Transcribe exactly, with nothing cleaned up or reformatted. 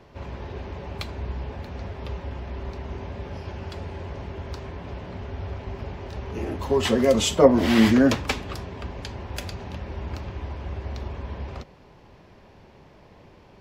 And of course I got a stubborn one here.